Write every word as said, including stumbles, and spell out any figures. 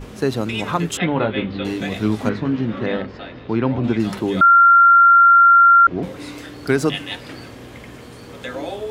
세션, 뭐 함춘호라든지 뭐 들국화 손진태 뭐 이런 분들이 또 그래서